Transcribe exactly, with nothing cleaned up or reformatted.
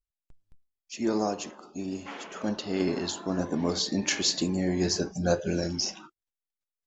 Geologically, Twente is one of the most interesting areas of the Netherlands.